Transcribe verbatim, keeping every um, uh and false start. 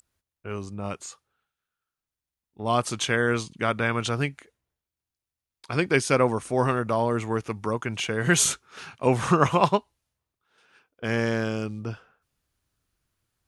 It was nuts. Lots of chairs got damaged. I think I think they said over four hundred dollars worth of broken chairs overall. And